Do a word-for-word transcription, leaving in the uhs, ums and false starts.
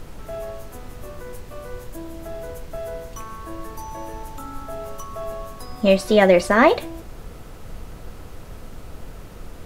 Here's the other side.